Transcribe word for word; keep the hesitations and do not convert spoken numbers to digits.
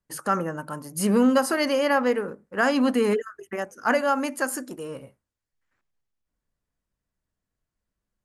ですかみたいな感じで、自分がそれで選べる、ライブで選べるやつ、あれがめっちゃ好きで、